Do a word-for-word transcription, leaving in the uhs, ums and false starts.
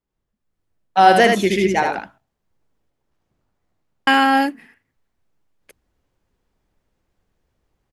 呃，再提示一下吧。它